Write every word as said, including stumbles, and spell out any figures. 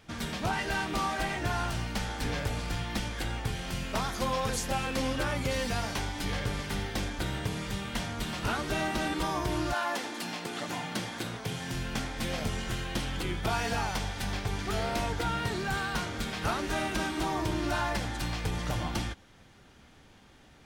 Baila morena, bajo esta luna llena, under the moonlight. Come on. Yeah. Y baila, oh, baila, under the moonlight.